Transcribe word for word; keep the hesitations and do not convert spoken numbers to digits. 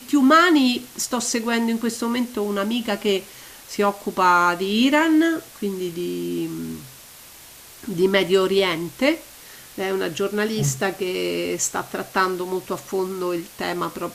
umani sto seguendo in questo momento un'amica che si occupa di Iran, quindi di, di Medio Oriente. È una giornalista che sta trattando molto a fondo il tema proprio